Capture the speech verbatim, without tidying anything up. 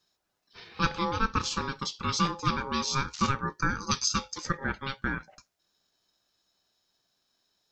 La primera persona que es presenti a la mesa per a votar i accepti formar-ne part.